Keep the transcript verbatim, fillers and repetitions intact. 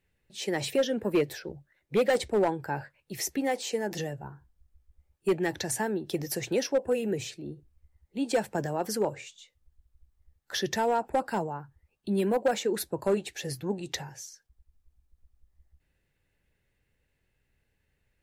się na świeżym powietrzu, biegać po łąkach i wspinać się na drzewa. Jednak czasami, kiedy coś nie szło po jej myśli, Lidia wpadała w złość. Krzyczała, płakała i nie mogła się uspokoić przez długi czas.